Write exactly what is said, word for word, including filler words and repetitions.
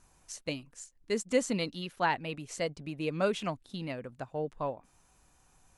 Sphinx. This dissonant E-flat may be said to be the emotional keynote of the whole poem.